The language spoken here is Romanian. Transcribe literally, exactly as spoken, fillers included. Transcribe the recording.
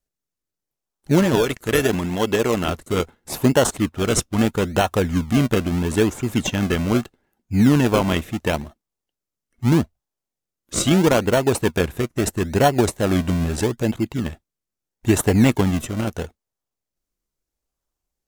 Uneori credem în mod eronat că Sfânta Scriptură spune că dacă îl iubim pe Dumnezeu suficient de mult, nu ne va mai fi teamă. Nu! Singura dragoste perfectă este dragostea lui Dumnezeu pentru tine. Este necondiționată.